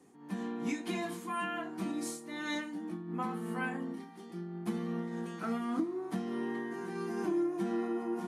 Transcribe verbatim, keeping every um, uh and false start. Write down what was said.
You can finally stand, my friend. Oh.